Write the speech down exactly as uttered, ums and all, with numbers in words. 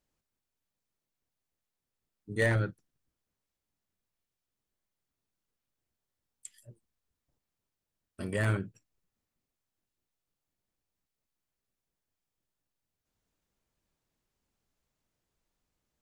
جامد. جامد.